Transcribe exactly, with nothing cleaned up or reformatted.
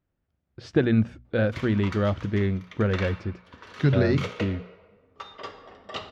still in uh, three leaguer after being relegated. Good um, league. You,